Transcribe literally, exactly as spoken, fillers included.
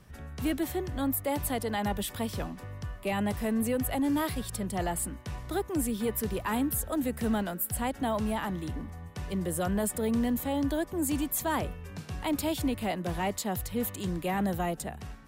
Wir befinden uns derzeit in einer Besprechung. Gerne können Sie uns eine Nachricht hinterlassen. Drücken Sie hierzu die eins und wir kümmern uns zeitnah um Ihr Anliegen. In besonders dringenden Fällen drücken Sie die zwei. Ein Techniker in Bereitschaft hilft Ihnen gerne weiter.